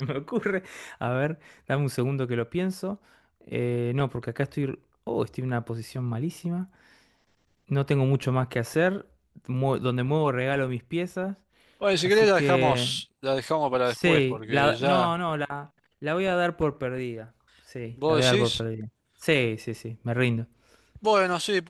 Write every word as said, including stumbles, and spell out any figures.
me ocurre. A ver, dame un segundo que lo pienso. Eh, no, porque acá estoy... Oh, estoy en una posición malísima. No tengo mucho más que hacer. Mue- donde muevo regalo mis piezas. Bueno, si querés Así la que... dejamos, la dejamos para después, Sí, porque la... ya no, no, la, la voy a dar por perdida. Sí, la voy vos a dar por decís. perdida. Sí, sí, sí, me rindo. Bueno, sí,